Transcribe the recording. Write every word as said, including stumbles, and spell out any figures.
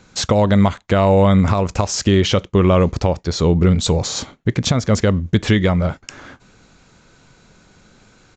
skagenmacka och en halv taskig köttbullar och potatis och brunsås. Vilket känns ganska betryggande.